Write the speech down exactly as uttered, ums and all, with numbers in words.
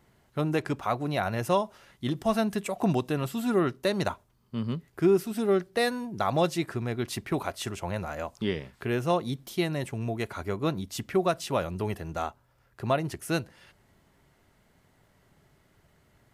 그런데 그 바구니 안에서 일 퍼센트 조금 못 되는 수수료를 뗍니다. 음흠. 그 수수료를 뗀 나머지 금액을 지표 가치로 정해놔요. 예. 그래서 이티엔의 종목의 가격은 이 지표 가치와 연동이 된다. 그 말인즉슨